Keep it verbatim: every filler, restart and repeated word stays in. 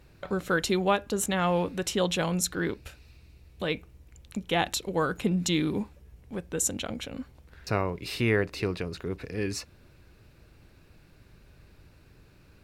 refer to? What does now the Teal Jones group like get or can do with this injunction? So here, the Teal Jones group is